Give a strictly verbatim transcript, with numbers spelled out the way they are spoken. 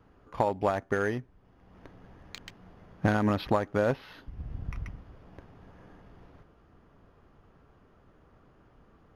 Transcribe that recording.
called BlackBerry. And I'm going to select this.